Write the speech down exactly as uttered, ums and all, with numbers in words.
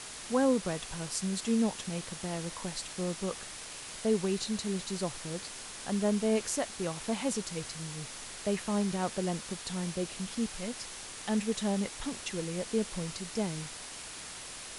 Well-bred persons do not make a bare request for a book. They wait until it is offered, and then they accept the offer hesitatingly. They find out the length of time they can keep it, and return it punctually at the appointed day.